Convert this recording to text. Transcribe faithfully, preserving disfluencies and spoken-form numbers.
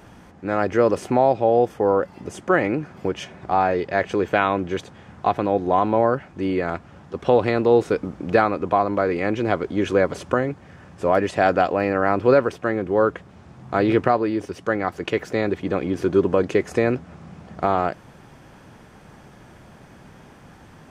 And then I drilled a small hole for the spring, which I actually found just off an old lawnmower. The uh, the pull handles that down at the bottom by the engine have usually have a spring, so I just had that laying around. Whatever spring would work. Uh, you could probably use the spring off the kickstand if you don't use the Doodlebug kickstand. Uh,